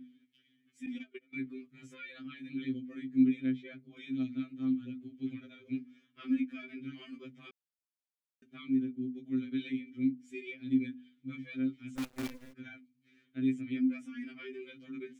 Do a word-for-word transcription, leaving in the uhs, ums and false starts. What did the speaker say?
Syria petrol ரசாயன ஆயுதங்களை ஒப்படைக்கும்படி Russia கோரியதால் தான் தாம் அதற்கு ஒப்புக்கொண்டதாகவும் அமெரிக்காவின் ராணுவ தாம் இதற்கு ஒப்புக்கொள்ளவில்லை என்றும் சிரிய அதிபர் பஷர் அல் அசாத் தெரிவித்திருக்கிறார். அதே சமயம் ரசாயன ஆயுதங்கள் தொடர்பில்